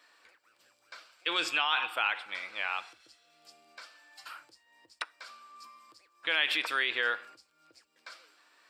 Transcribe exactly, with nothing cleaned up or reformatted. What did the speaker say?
It was not, in fact, me, yeah. Good night, G three here.